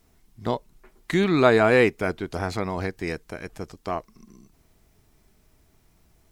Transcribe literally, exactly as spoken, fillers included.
No kyllä ja ei, täytyy tähän sanoa heti, että, että tota,